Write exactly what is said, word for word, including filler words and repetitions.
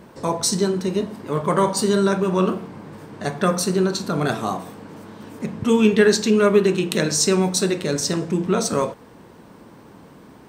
Oxygen থেকে। এবার কটা অক্সিজেন লাগবে বলো? একটা অক্সিজেন আছে, তার মানে হাফ। একটু ইন্টারেস্টিংভাবে দেখি, ক্যালসিয়াম অক্সাইডে ক্যালসিয়াম টু প্লাস আর